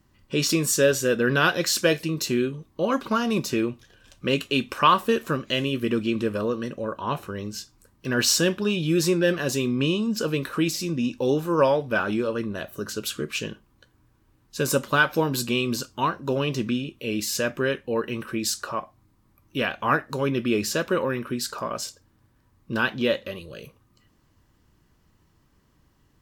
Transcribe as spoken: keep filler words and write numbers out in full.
Hastings says that they're not expecting to, or planning to, make a profit from any video game development or offerings, and are simply using them as a means of increasing the overall value of a Netflix subscription. Since the platform's games aren't going to be a separate or increased cost, yeah, aren't going to be a separate or increased cost, not yet anyway.